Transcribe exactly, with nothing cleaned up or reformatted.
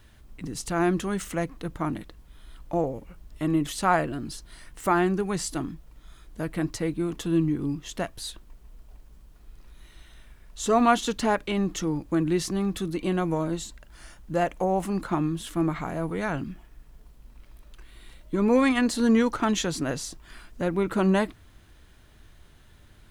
It is time to reflect upon it all, and in silence find the wisdom that can take you to the new steps. So much to tap into when listening to the inner voice that often comes from a higher realm. You're moving into the new consciousness that will connect